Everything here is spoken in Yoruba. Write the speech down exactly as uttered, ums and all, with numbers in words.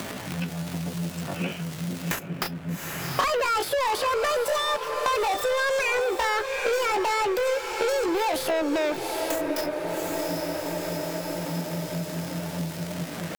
Ọ̀dọ̀ Ọ̀ṣun Òṣogbo jẹ́ odò tí wọ́n máa ń bọ ní ọdọọdún ní ìlú Òṣogbo.